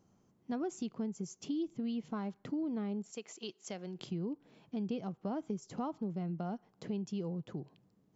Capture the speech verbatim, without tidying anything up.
Number sequence is T three five two nine six eight seven Q and date of birth is twelve November twenty oh two.